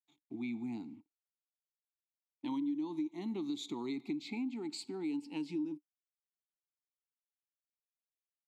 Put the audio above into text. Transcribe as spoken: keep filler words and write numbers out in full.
we win. And when you know the end of the story, it can change your experience as you live